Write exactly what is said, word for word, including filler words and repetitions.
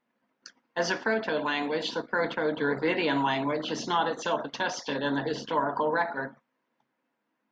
As a proto-language, the Proto-Dravidian language is not itself attested in the historical record.